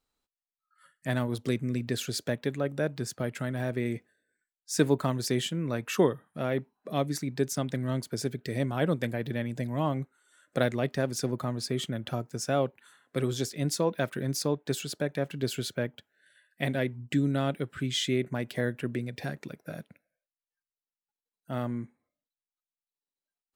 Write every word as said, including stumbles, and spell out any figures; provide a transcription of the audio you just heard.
and I was blatantly disrespected like that despite trying to have a civil conversation, like, sure, I obviously did something wrong specific to him. I don't think I did anything wrong, but I'd like to have a civil conversation and talk this out. But it was just insult after insult, disrespect after disrespect. And I do not appreciate my character being attacked like that. Um,